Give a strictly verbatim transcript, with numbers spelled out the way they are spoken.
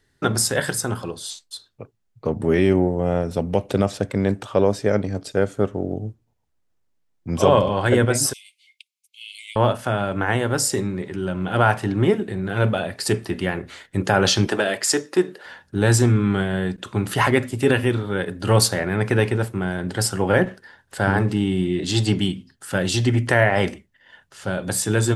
انا بس اخر سنه خلاص. طب وايه، وظبطت نفسك ان انت خلاص يعني هتسافر ومظبط اه اه هي الدنيا؟ بس واقفه معايا، بس ان لما ابعت الميل ان انا ابقى اكسبتد يعني. انت علشان تبقى اكسبتد لازم آه، تكون في حاجات كتيره غير الدراسه. يعني انا كده كده في مدرسه لغات، مم. فعندي جي دي بي، فالجي دي بي بتاعي عالي. فبس لازم